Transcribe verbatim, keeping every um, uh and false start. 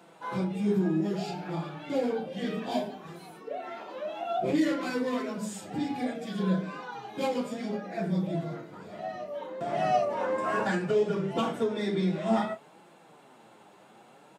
Continue to worship God. Don't give up. Hear my word. I'm speaking it to you. Don't you ever give up. And though the battle may be hard,